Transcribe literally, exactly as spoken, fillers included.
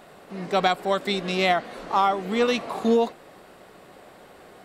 go about four feet in the air. Uh, really cool